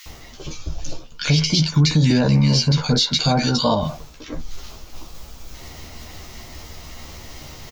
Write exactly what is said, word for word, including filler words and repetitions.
Richtig gute Lehrlinge sind heutzutage rar.